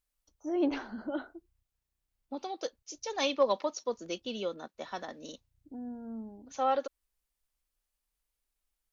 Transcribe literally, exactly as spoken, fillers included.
きついな。もともとちっちゃなイボがポツポツできるようになって肌に、うん。触ると